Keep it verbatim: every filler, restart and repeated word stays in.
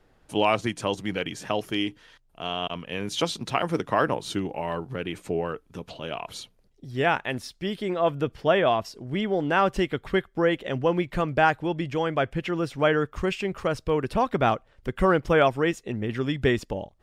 velocity tells me that he's healthy. Um, and it's just in time for the Cardinals, who are ready for the playoffs. Yeah, and speaking of the playoffs, we will now take a quick break, and when we come back, we'll be joined by Pitcher List writer Christian Crespo to talk about the current playoff race in Major League Baseball.